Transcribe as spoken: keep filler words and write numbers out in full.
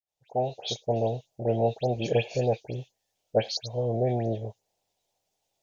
compte cependant, le montant du F N A P restera au même niveau.